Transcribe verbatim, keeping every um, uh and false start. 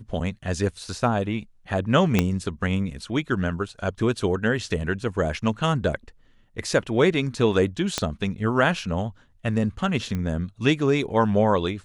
point as if society had no means of bringing its weaker members up to its ordinary standards of rational conduct, except waiting till they do something irrational and then punishing them legally or morally